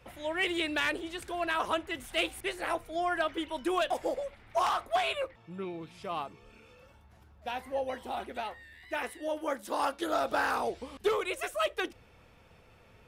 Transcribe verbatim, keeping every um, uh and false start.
Floridian, man, he's just going out hunting snakes. This is how Florida people do it. Oh, fuck, wait. No shot. That's what we're talking about. That's what we're talking about. Dude, is this like the